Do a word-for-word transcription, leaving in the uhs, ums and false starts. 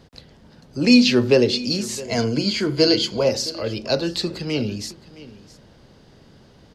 Leisure Village East and Leisure Village West are the other two communities.